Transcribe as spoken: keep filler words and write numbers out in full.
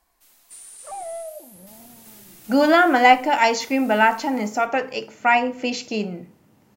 Gula Melaka Ice Cream Belacan and Salted Egg fried fish skin